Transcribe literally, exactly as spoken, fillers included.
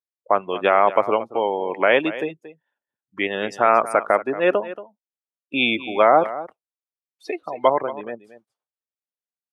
Cuando ya pasaron por la élite, vienen a sacar dinero y jugar, sí, a un bajo rendimiento.